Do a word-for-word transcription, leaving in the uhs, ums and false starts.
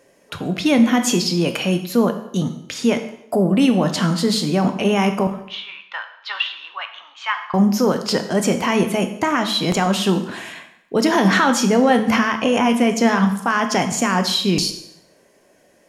图片它其实也可以做影片，鼓励我尝试使用 A I 工具的就是一位影像工作者，而且他也在大学教书。我就很好奇的问他 A I 再这样发展下去